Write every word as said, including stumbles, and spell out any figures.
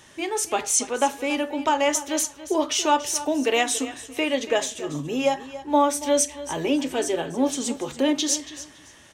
Minas participa da feira com palestras, workshops, congresso, feira de gastronomia, mostras, além de fazer anúncios importantes